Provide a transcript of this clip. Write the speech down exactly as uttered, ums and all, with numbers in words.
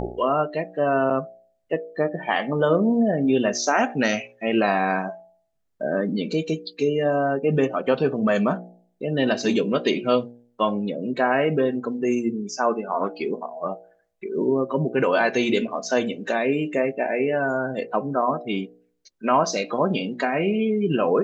của các uh, các các hãng lớn như là SaaS nè, hay là uh, những cái cái cái uh, cái bên họ cho thuê phần mềm á, cho nên là sử dụng nó tiện hơn. Còn những cái bên công ty sau thì họ kiểu họ kiểu có một cái đội i tê để mà họ xây những cái cái cái uh, hệ thống đó, thì nó sẽ có những cái lỗi